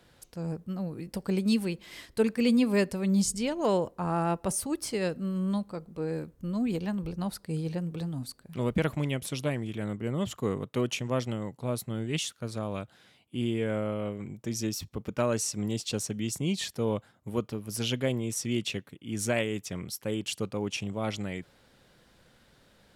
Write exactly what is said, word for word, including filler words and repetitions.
Ну, только ленивый, только ленивый этого не сделал, а по сути, ну, как бы, ну, Елена Блиновская и Елена Блиновская. Ну, во-первых, мы не обсуждаем Елену Блиновскую. Вот ты очень важную, классную вещь сказала, и э, ты здесь попыталась мне сейчас объяснить, что вот в зажигании свечек и за этим стоит что-то очень важное.